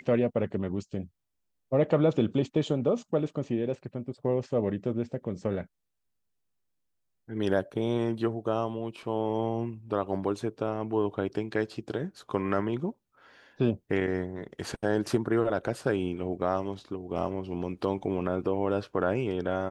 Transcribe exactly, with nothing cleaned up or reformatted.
historia para que me gusten. Ahora que hablas del PlayStation dos, ¿cuáles consideras que son tus juegos favoritos de esta consola? Mira que yo jugaba mucho Dragon Ball Z Budokai Tenkaichi tres con un amigo. Sí, Eh, esa- él siempre iba a la casa y lo jugábamos, lo jugábamos un montón, como unas dos horas por ahí. Era